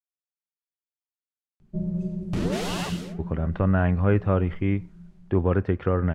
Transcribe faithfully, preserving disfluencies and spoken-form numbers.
بکنم تا ننگ‌های تاریخی دوباره تکرار نشه.